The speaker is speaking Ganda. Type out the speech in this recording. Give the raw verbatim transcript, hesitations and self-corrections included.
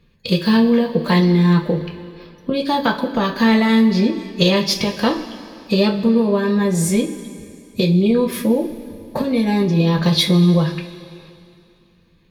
ekaawula ku kannaako. Kuliko akakopo aka langi eya kitaka, eya bbulu ow'amazzi, emmyufu ko ne langi eya kacungwa.